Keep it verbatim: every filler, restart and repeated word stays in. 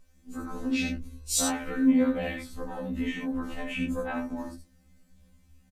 For collision, side curtain airbags provide additional protection for backboards.